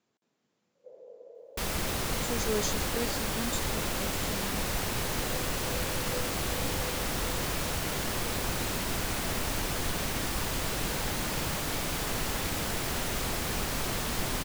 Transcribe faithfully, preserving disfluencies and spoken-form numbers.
чужой шестой сезон четвертая серия.